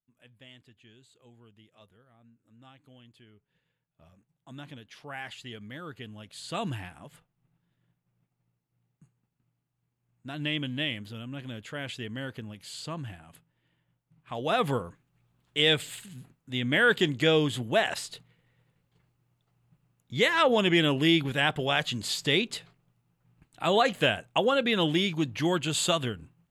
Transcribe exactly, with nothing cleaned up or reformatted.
advantages over the other. I'm, I'm not going to um, I'm not going to trash the American like some have. Not naming names, and I'm not going to trash the American like some have. However, if the American goes west, yeah, I want to be in a league with Appalachian State. I like that. I want to be in a league with Georgia Southern.